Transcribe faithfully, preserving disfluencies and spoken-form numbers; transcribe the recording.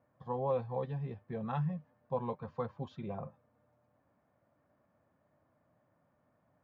robo de joyas y espionaje, por lo que fue fusilada.